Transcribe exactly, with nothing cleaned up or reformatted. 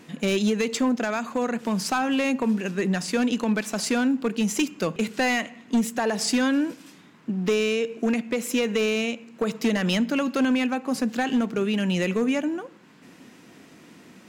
Eh, y de hecho un trabajo responsable, coordinación y conversación, porque insisto, esta instalación de una especie de cuestionamiento de la autonomía del Banco Central no provino ni del gobierno